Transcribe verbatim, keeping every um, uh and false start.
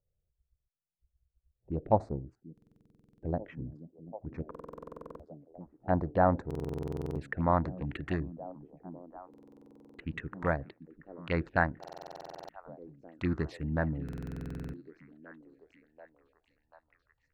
The apostles' collections, which are handed down to us, commanded them to do. He took bread, gave thanks. Do this in memory.